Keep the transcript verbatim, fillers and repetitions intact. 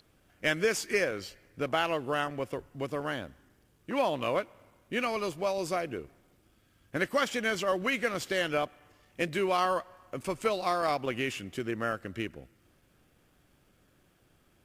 And this is the battleground with, with Iran. You all know it. You know it as well as I do. And the question is, are we going to stand up and do our, fulfill our obligation to the American people?